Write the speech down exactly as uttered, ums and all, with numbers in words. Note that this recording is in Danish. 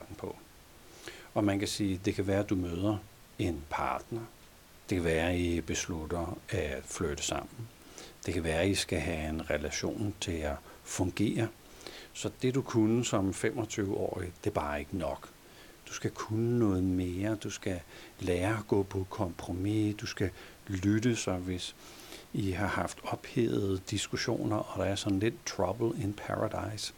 på. Og man kan sige, det kan være, at du møder en partner. Det kan være, at I beslutter at flytte sammen. Det kan være, at I skal have en relation til at fungere. Så det, du kunne som femogtyve-årig, det er bare ikke nok. Du skal kunne noget mere. Du skal lære at gå på kompromis. Du skal lytte, så hvis I har haft ophedede diskussioner, og der er sådan lidt trouble in paradise,